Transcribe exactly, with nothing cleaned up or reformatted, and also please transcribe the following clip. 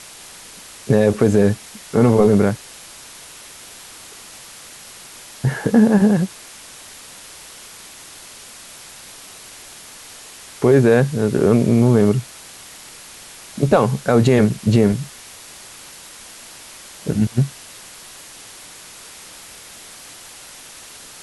É, pois é. Eu não vou lembrar. Pois é, eu eu não lembro. Então, é o Jim, Jim. Uhum.